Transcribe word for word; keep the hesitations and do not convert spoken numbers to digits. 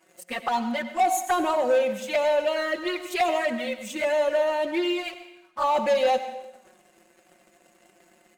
Hezké panny postanou v želeni, v želeni, v želeni, aby je